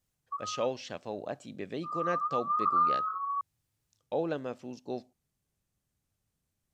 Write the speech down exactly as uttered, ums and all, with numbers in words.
و شاه شفاعتی به وی کند تا بگوید. آل مفروض گفت